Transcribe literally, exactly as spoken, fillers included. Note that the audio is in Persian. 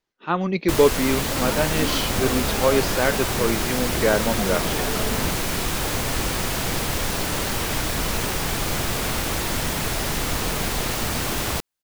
همونی که با بیرون اومدنش به روزهای سرد پاییزیمون گرما میبخشه.